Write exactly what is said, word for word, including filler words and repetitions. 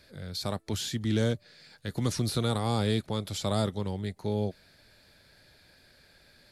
eh, sarà possibile, eh, come funzionerà e quanto sarà ergonomico.